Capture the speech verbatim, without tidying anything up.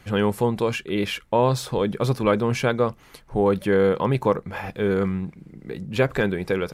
nagyon fontos, és az, hogy az a tulajdonsága, hogy amikor ö, egy zsebkendőnyi terület